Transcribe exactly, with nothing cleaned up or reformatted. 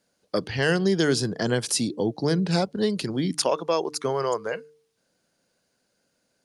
Apparently, there's an N F T Oakland happening. Can we talk about what's going on there?